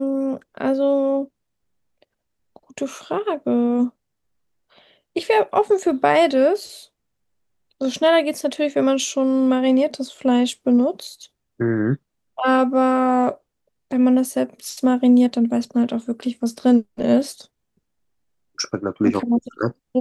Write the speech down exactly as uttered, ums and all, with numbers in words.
Hm, Also, gute Frage. Ich wäre offen für beides. Also schneller geht es natürlich, wenn man schon mariniertes Fleisch benutzt. Mhm. Aber wenn man das selbst mariniert, dann weiß man halt auch wirklich, was drin ist. Schmeckt Dann natürlich auch kann man gut, sich ne?